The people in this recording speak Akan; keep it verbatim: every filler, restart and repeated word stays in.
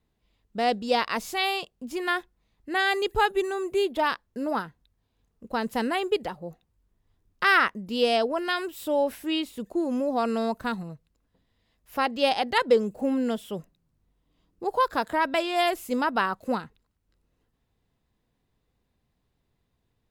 Baabi a ahyɛn gyina na nnipa binom di dwa no a nkwantanan bi da hɔ a deɛ wonam so firi sukuu mu hɔ no ka ho. Fa deɛ ɛda benkum no so. Wokɔ kakra bɛyɛ sima baako a